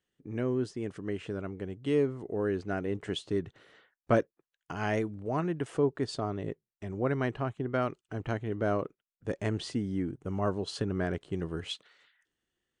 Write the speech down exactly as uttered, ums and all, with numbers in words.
knows the information that I'm going to give or is not interested. But I wanted to focus on it. And what am I talking about? I'm talking about the M C U, the Marvel Cinematic Universe.